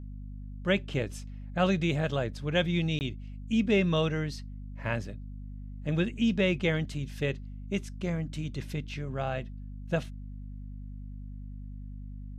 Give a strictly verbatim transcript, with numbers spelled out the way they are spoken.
Brake kits, L E D headlights, whatever you need, eBay Motors has it. And with eBay Guaranteed Fit, it's guaranteed to fit your ride the f-